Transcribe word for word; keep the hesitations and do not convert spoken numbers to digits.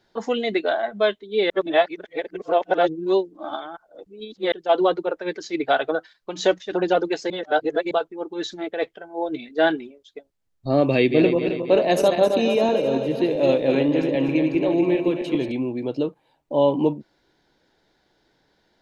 तो फुल नहीं दिखा है, बट ये जो अभी ये जादू वादू करते हुए तो सही दिखा रखा है, कॉन्सेप्ट से थोड़े जादू के सही है, बाकी और कोई इसमें करेक्टर में वो नहीं है, जान नहीं है उसके। हाँ भाई मतलब, पर ऐसा था कि यार जैसे एवेंजर्स एंड गेम की ना, वो मेरे को अच्छी लगी मूवी, मतलब और